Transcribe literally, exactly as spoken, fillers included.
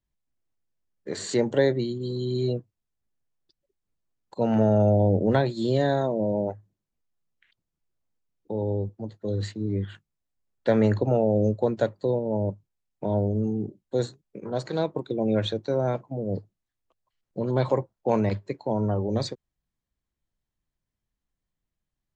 Eh, Siempre vi como una guía o, o ¿cómo te puedo decir? También como un contacto o un, pues más que nada porque la universidad te da como un mejor conecte con algunas.